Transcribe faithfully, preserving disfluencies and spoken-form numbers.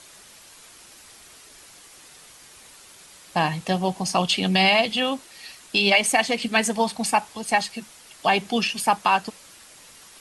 Tá, então eu vou com saltinho médio. E aí você acha que, mas eu vou com sapato, você acha que aí puxo o sapato